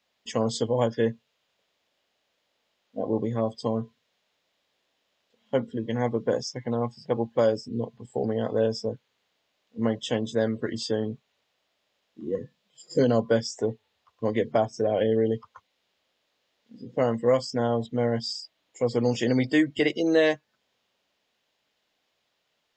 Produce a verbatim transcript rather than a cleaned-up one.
Trying to survive here. That will be half time. Hopefully we can have a better second half. There's a couple of players not performing out there, so we may change them pretty soon. Yeah, just doing our best to not get battered out here, really. There's a phone for us now as Meres tries to launch it in, and we do get it in there.